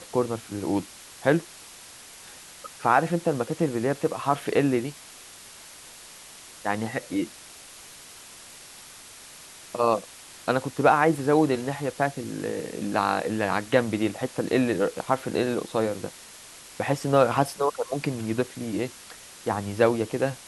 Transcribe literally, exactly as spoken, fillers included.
كورنر في الاوضه. حلو. فعارف انت المكاتب اللي هي بتبقى حرف ال دي، يعني ح... اه انا كنت بقى عايز ازود الناحيه بتاعت ال- اللي ع- اللي على الجنب دي، الحته ال حرف ال القصير ده، بحس ان هو حاسس ان هو كان ممكن يضيف لي ايه، يعني زاويه كده